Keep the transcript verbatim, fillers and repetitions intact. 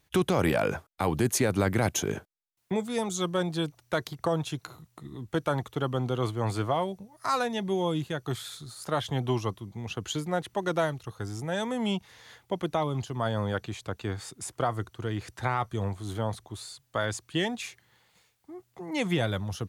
Tutorial. Audycja dla graczy. Mówiłem, że będzie taki kącik pytań, które będę rozwiązywał, ale nie było ich jakoś strasznie dużo, tu muszę przyznać. Pogadałem trochę ze znajomymi, popytałem, czy mają jakieś takie sprawy, które ich trapią w związku z P S pięć. Niewiele, muszę